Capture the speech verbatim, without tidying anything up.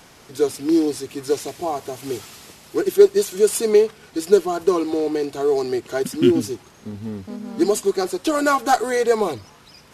It's just music, it's just a part of me. Well, if, you, if you see me, it's never a dull moment around me, because it's music. Mm-hmm. Mm-hmm. You must look and say, turn off that radio, man.